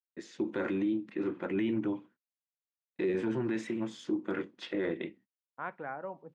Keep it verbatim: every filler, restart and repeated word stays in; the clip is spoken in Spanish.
es súper limpio, súper lindo. Eso es un destino súper chévere. Ah, claro,